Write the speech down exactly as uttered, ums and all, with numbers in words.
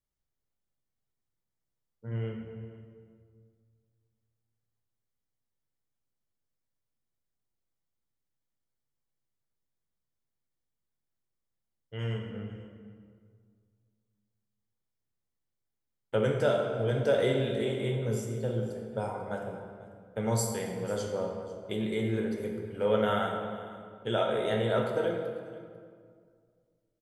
مم. مم. طب انت طب انت ايه ال... ايه ايه المزيكا اللي بتحبها عامة في مصر؟ يعني بلاش بره. ايه ال- ايه اللي بتحبه اللي هو انا، لا يعني الاكتر.